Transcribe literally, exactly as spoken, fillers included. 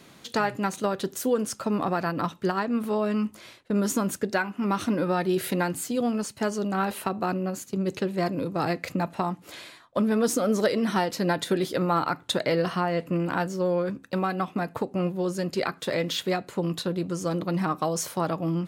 gestalten, dass Leute zu uns kommen, aber dann auch bleiben wollen. Wir müssen uns Gedanken machen über die Finanzierung des Personalverbandes. Die Mittel werden überall knapper. Und wir müssen unsere Inhalte natürlich immer aktuell halten. Also immer noch mal gucken, wo sind die aktuellen Schwerpunkte, die besonderen Herausforderungen.